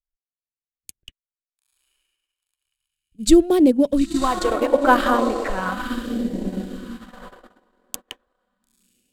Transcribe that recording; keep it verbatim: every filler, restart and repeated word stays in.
Juma nĩguo ũhiki wa Njoroge ũkahanĩka.